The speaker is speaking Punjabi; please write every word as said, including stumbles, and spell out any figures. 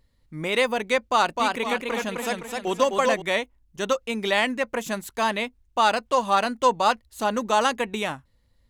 ਮੇਰੇ ਵਰਗੇ ਭਾਰਤੀ ਕ੍ਰਿਕਟ ਪ੍ਰਸ਼ੰਸਕ ਉਦੋਂ ਭੜਕ ਗਏ ਜਦੋਂ ਇੰਗਲੈਂਡ ਦੇ ਪ੍ਰਸ਼ੰਸਕਾਂ ਨੇ ਭਾਰਤ ਤੋਂ ਹਾਰਨ ਤੋਂ ਬਾਅਦ ਸਾਨੂੰ ਗਾਲ੍ਹਾਂ ਕੱਢੀਆਂ।